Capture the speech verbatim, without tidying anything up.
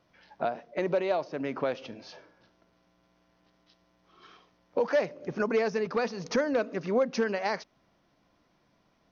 Uh, anybody else have any questions? Okay, if nobody has any questions, turn to, if you would turn to Acts